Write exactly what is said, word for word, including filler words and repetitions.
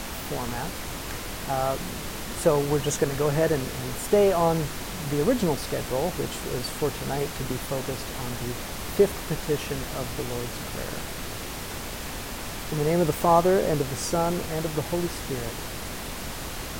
format. Uh, so we're just going to go ahead and, and stay on the original schedule, which is for tonight to be focused on the fifth petition of the Lord's Prayer. In the name of the Father, and of the Son, and of the Holy Spirit.